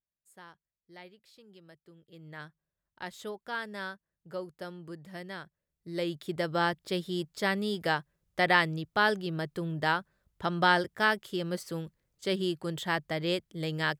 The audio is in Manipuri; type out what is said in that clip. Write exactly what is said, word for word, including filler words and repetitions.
ꯂꯥꯏꯔꯤꯛꯁꯤꯡꯒꯤ ꯃꯇꯨꯡ ꯏꯟꯅ ꯑꯁꯣꯀꯥꯅ ꯒꯧꯇꯝ ꯕꯨꯗꯙꯅ ꯂꯩꯈꯤꯗꯕ ꯆꯍꯤ ꯆꯅꯤꯒ ꯇꯔꯥꯅꯤꯄꯥꯜꯒꯤ ꯃꯇꯨꯡꯗ ꯐꯝꯕꯥꯜ ꯀꯥꯈꯤ ꯑꯃꯁꯨꯡ ꯆꯍꯤ ꯀꯨꯟꯊ꯭ꯔꯥꯇꯔꯦꯠ ꯂꯩꯉꯥꯛꯈꯤ꯫